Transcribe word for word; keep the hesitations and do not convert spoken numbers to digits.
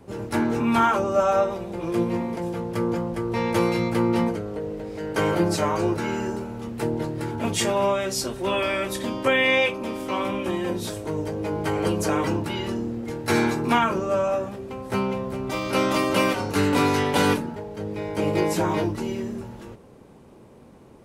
my love, and told you no choice of words could break me from this fool. And told you, my love, and told you